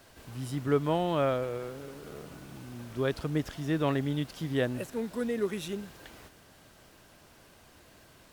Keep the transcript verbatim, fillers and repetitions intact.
visiblement, euh, doit être maîtrisé dans les minutes qui viennent. Est-ce qu'on connaît l'origine ?